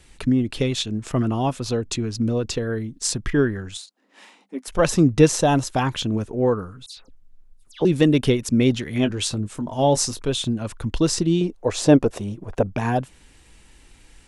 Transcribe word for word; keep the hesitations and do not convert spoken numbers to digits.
communication from an officer to his military superiors, expressing dissatisfaction with orders, fully vindicates Major Anderson from all suspicion of complicity or sympathy with the bad